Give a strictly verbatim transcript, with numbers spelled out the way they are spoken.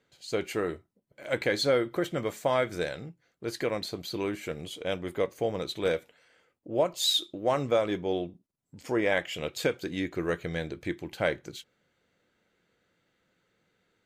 So true. Okay, so question number five then. Let's get on some solutions, and we've got four minutes left. What's one valuable free action, a tip that you could recommend that people take that's